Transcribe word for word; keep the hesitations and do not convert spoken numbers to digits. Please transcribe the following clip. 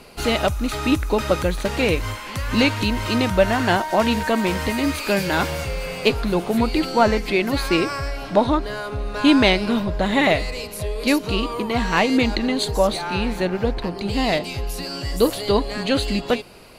से अपनी स्पीड को पकड़ सके, लेकिन इन्हें बनाना और इनका मेंटेनेंस करना एक लोकोमोटिव वाले ट्रेनों से बहुत ही महंगा होता है, क्योंकि इन्हें हाई मेंटेनेंस कॉस्ट की जरूरत होती है। दोस्तों, जो स्लीपर